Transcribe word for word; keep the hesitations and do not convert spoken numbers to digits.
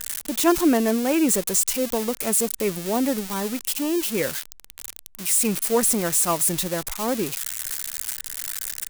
The gentlemen and ladies at this table look as if they've wondered why we came here. We seem forcing ourselves into their party.